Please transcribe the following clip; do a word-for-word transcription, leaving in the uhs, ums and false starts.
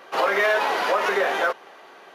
One again, once again.